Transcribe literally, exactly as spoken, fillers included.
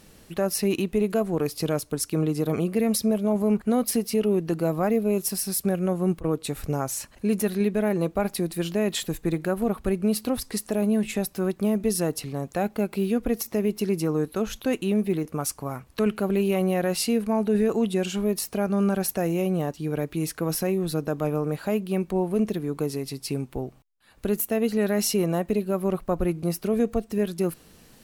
и переговоры с тираспольским лидером Игорем Смирновым, но, цитирую, договаривается со Смирновым против нас. Лидер либеральной партии утверждает, что в переговорах приднестровской стороне участвовать не обязательно, так как ее представители делают то, что им велит Москва. Только влияние России в Молдове удерживает страну на расстоянии от Европейского Союза, добавил Михай Гемпу в интервью газете «Тимпул». Представитель России на переговорах по Приднестровью подтвердил,